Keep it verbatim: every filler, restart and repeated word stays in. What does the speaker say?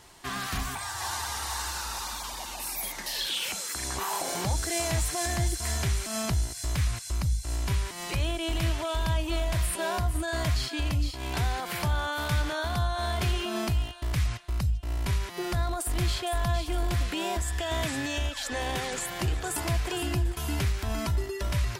Мокрый асфальт переливается в ночи, а фонари нам освещают бесконечность. Ты посмотри,